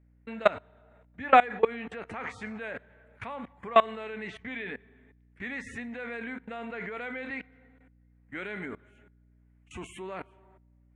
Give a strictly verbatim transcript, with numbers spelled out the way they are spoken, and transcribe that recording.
Bir ay boyunca Taksim'de kamp kuranların hiçbirini Filistin'de ve Lübnan'da göremedik, göremiyoruz. Sustular.